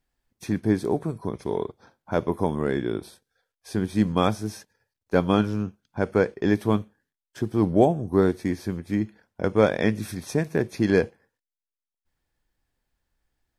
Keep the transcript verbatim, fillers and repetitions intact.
Chilpei's open control hypercombinators, symmetry masses dimension hyper-electron triple warm gravity symmetry hyper-antifield center Chile